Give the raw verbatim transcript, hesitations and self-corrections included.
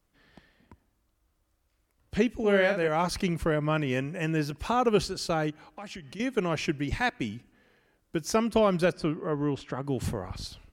People are out there asking for our money, and, and there's a part of us that say, I should give and I should be happy, but sometimes that's a, a real struggle for us.